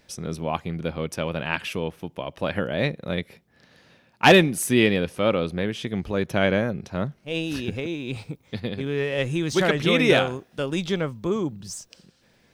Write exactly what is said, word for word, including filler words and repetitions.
and is walking to the hotel with an actual football player, right? Like, I didn't see any of the photos. Maybe she can play tight end, huh? Hey, hey. he was, uh, he was trying to join the, the Legion of Boobs.